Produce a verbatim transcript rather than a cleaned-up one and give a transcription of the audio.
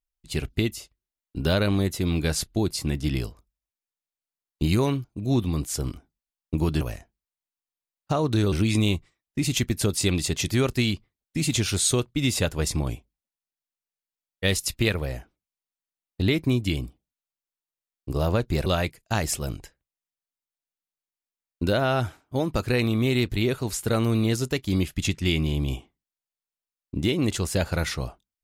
терпеть, даром этим Господь наделил. Йон Гудмундсен. Годы Аудио жизни тысяча пятьсот семьдесят четвёртый — тысяча шестьсот пятьдесят восьмой. Часть первая. Летний день. Глава первая. Like Iceland. Да, он, по крайней мере, приехал в страну не за такими впечатлениями. День начался хорошо.